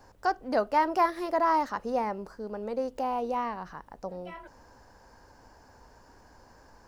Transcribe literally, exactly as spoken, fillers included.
ก็เดี๋ยวแก้มแก้ให้ก็ได้ค่ะพี่แยมคือมันไม่ได้แก้ยากอะค่ะตรง